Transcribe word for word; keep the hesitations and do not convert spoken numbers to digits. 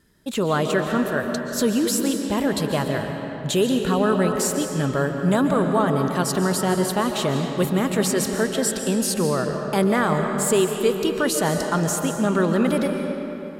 Visualize your comfort so you sleep better together. J D Power ranks Sleep Number number one in customer satisfaction with mattresses purchased in-store. And now, save fifty percent on the Sleep Number limited